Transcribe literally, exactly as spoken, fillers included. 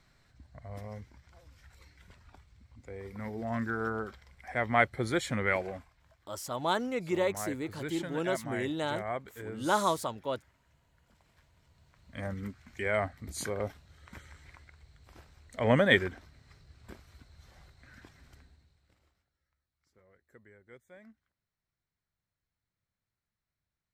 Uh, they no longer have my position available. असामान्य गिराईक सेवे खातीर बोनस मिळेल ना फुल्ला हांव सामकोच. And yeah, it's uh, eliminated. So it could be a good thing.